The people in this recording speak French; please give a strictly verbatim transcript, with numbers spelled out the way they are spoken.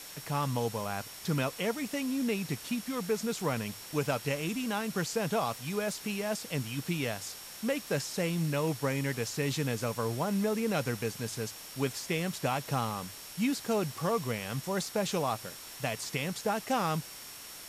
The Com mobile app to mail everything you need to keep your business running with up to eighty-nine percent off U S P S and U P S. Make the same no-brainer decision as over one million other businesses with Stamps dot com. Use code PROGRAM for a special offer. That's Stamps dot com.